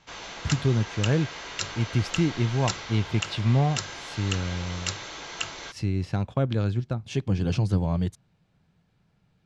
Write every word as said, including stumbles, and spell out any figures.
plutôt naturel et tester et voir. Et effectivement, c'est, euh, c'est, c'est incroyable les résultats. Je sais que moi j'ai la chance d'avoir un médecin